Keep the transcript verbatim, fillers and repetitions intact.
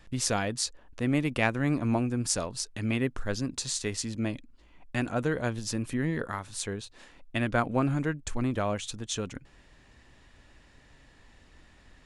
Besides, they made a gathering among themselves and made a present to Stacy's mate and other of his inferior officers, and about one hundred twenty dollars to the children.